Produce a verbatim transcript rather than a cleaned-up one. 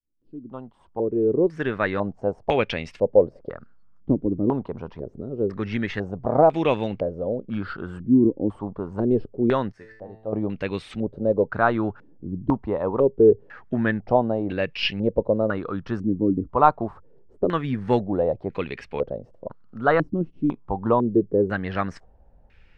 rozstrzygnąć spory rozrywające społeczeństwo polskie. To pod warunkiem, rzecz jasna, że zgodzimy się z brawurową tezą, iż zbiór osób zamieszkujących terytorium tego smutnego kraju w dupie Europy, umęczonej, lecz niepokonanej ojczyzny wolnych Polaków, stanowi w ogóle jakiekolwiek społeczeństwo. Dla jasności poglądy te zamierzam